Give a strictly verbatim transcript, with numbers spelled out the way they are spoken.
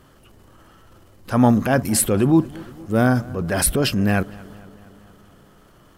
تمام قد ایستاده بود و با دستاش نرم